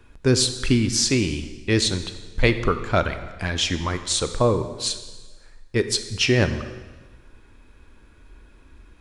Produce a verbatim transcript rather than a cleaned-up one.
This P C isn't paper cutting as you might suppose. It's gym.